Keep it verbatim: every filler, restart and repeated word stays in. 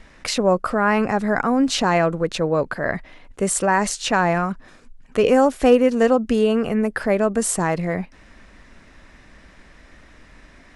actual crying of her own child which awoke her, this last child, the ill-fated little being in the cradle beside her.